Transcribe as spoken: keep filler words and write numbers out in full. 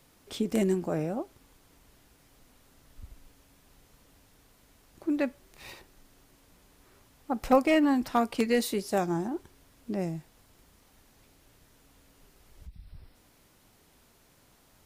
기대는 거예요? 근데 아, 벽에는 다 기댈 수 있잖아요. 네.